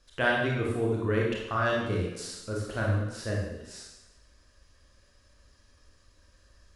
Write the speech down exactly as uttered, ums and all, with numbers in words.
standing before the great iron gates as Clement said this.